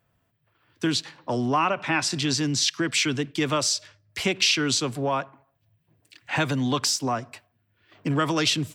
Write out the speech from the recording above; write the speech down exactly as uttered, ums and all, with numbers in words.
There's a lot of passages in Scripture that give us pictures of what heaven looks like. In Revelation